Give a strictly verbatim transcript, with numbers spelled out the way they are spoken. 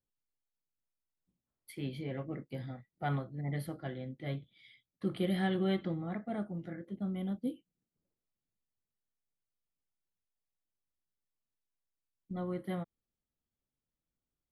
Sí, cielo, porque ajá, para no tener eso caliente ahí. ¿Tú quieres algo de tomar para comprarte también a ti? Una agüita de